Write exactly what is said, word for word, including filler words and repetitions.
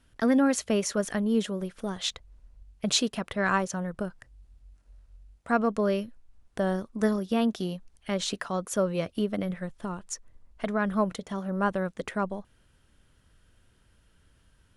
Eleanor's face was unusually flushed, and she kept her eyes on her book. Probably the little Yankee, as she called Sylvia even in her thoughts, had run home to tell her mother of the trouble.